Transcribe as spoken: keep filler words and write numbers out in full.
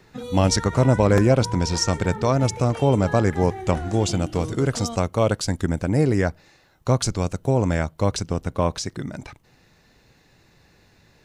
Mansikkakarnevaalien järjestämisessä on pidetty ainoastaan kolme välivuotta vuosina tuhatyhdeksänsataakahdeksankymmentäneljä, kaksituhattakolme ja kaksituhattakaksikymmentä.